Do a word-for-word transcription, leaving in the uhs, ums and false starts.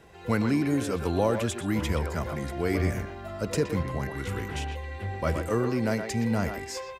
When leaders of the largest retail companies weighed in, a tipping point was reached. By the early nineteen nineties,